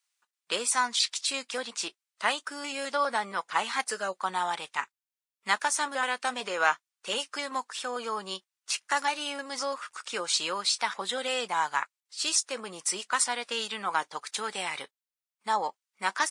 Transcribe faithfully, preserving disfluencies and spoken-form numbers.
零三式中距離地対空誘導弾の開発が行われた。中サム改めでは、低空目標用に窒化ガリウム増幅器を使用した補助レーダーがシステムに追加されているのが特徴である。なお、中